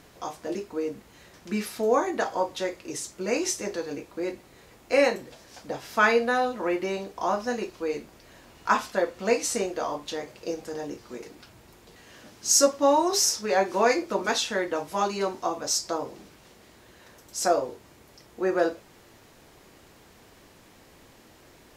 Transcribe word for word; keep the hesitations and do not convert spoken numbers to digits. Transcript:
of the liquid before the object is placed into the liquid, and the final reading of the liquid after placing the object into the liquid. Suppose we are going to measure the volume of a stone. So we will